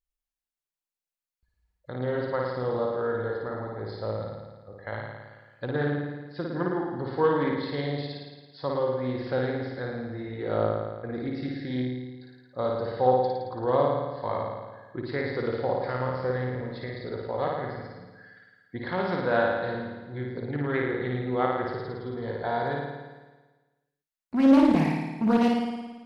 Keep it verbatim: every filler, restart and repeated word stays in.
And there's my snow leopard, there's my window seven, okay? And then, so remember before we changed some of the settings in the, uh, in the E T C uh, default grub file. We changed the default timeout setting and we changed the default operating system. Because of that, and we've enumerated any new operating systems we may have added. Remember, when